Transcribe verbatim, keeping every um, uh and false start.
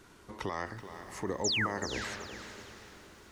klaar voor de openbare weg.